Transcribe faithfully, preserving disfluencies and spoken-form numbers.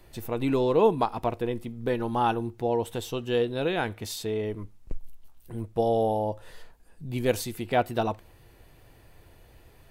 fra di loro, ma appartenenti bene o male un po' allo stesso genere, anche se un po' diversificati dalla